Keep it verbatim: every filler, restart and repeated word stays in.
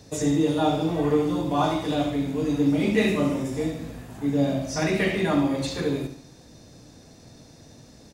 செய்து எல்லாருக்கும் ஒரு இதுவும் பாதிக்கலை அப்படிங்கும்போது இதை மெயின்டைன் பண்ணுறதுக்கு இதை சரி கட்டி நாம் வச்சுக்கிறது